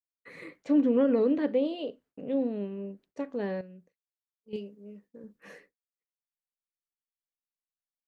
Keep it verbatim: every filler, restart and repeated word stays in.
Trông chúng nó lớn thật ấy, nhưng mà chắc là thì